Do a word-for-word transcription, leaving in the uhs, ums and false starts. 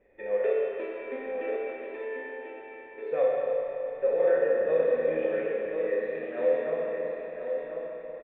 In order. In order. So, the order that those usually is melody note, is melody note.